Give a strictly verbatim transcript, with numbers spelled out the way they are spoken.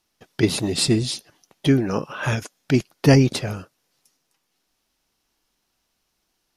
Businesses do not have big data.